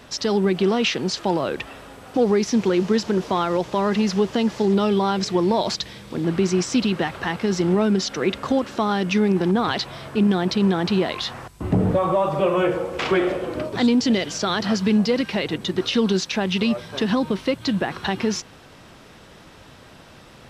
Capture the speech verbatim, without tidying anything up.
Still, regulations followed. More recently, Brisbane fire authorities were thankful no lives were lost when the busy city backpackers in Roma Street caught fire during the night in nineteen ninety-eight. Come on, guys, got to move, quick. An internet site has been dedicated to the Childers tragedy to help affected backpackers